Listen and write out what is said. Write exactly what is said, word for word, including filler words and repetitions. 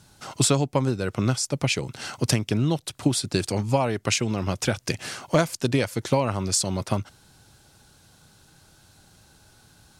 Och så hoppar han vidare på nästa person och tänker något positivt om varje person av de här trettio. Och efter det förklarar han det som att han